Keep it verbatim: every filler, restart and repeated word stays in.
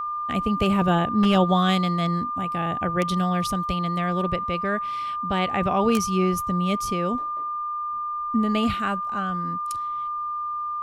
I think they have a Mia one and then like a original or something, and they're a little bit bigger, but I've always used the Mia two. And then they have um,